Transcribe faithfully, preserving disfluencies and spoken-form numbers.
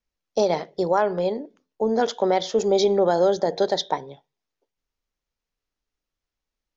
Era, igualment, un dels comerços més innovadors de tot Espanya.